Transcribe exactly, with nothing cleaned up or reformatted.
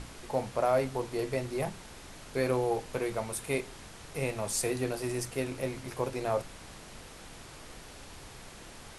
compraba y volvía y vendía, pero, pero digamos que, eh, no sé, yo no sé si es que el, el- el coordinador